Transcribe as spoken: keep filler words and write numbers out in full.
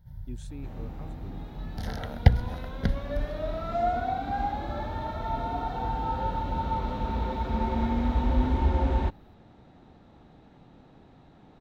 You see her husband.